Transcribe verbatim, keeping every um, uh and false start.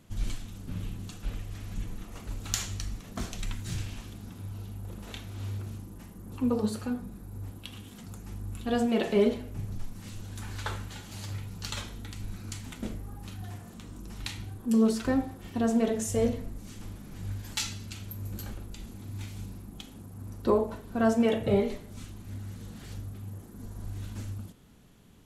Блузка. Размер L. Блузка. Размер икс эль. Топ. Размер L.